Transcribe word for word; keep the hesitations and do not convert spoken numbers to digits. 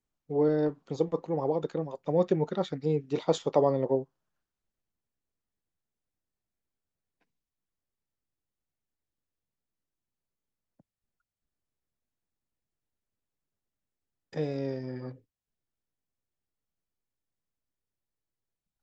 وبنظبط كله مع بعض كده مع الطماطم وكده، عشان ايه دي الحشوة طبعا اللي جوه. آه